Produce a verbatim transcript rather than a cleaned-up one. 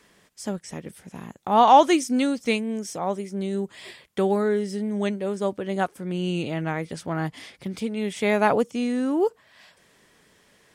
So excited for that. All, all these new things, all these new doors and windows opening up for me. And I just want to continue to share that with you.